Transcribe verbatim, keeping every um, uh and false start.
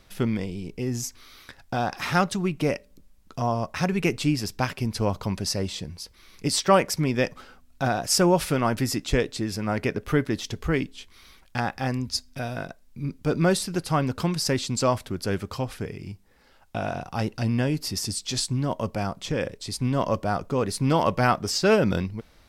for me is uh, how do we get our, how do we get Jesus back into our conversations? It strikes me that uh, so often I visit churches and I get the privilege to preach, uh, and uh, but most of the time the conversations afterwards over coffee, Uh, I, I notice it's just not about church. It's not about God. It's not about the sermon.